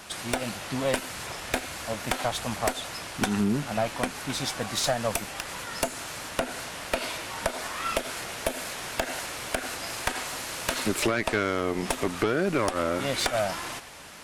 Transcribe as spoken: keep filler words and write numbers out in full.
three and two A of the custom hatch. Mm-hmm. And I con this is the design of it. It's like a, a bird or a... Yes, uh,